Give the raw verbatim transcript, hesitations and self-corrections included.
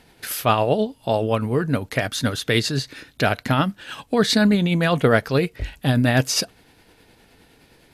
fowl, all one word, no caps, no spaces, dot com, or send me an email directly, and that's